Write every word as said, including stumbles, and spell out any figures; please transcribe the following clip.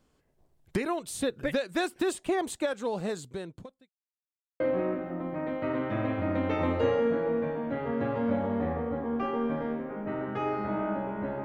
They don't sit. But, th- this this camp schedule has been put together.